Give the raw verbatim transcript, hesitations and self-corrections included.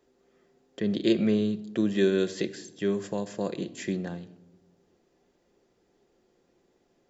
twenty eight May two zero zero six zero four four eight three nine